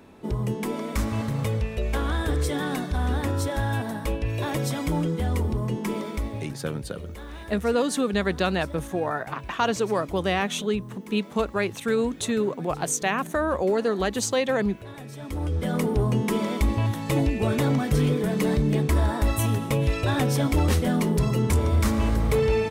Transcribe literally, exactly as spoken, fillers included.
eight seven seven. And for those who have never done that before, how does it work? Will they actually be put right through to a staffer or their legislator? I mean,